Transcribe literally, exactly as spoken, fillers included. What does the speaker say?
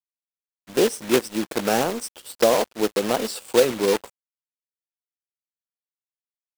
This gives you commands to start with a nice framework.